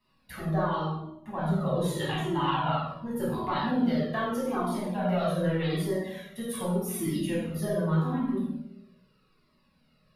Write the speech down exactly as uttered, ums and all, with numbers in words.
吐到不管是狗屎还是拉到，那怎么办？那你的当这条线断掉的时候，的人生就从此一蹶不振了吗？当然不